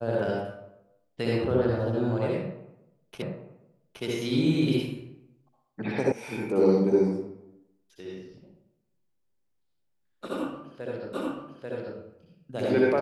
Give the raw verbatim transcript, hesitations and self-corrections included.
la verdad. Tengo problemas de memoria que, que sí. Todo intenso. Sí, sí, sí. Perdón, perdón. ¿Qué le Dale.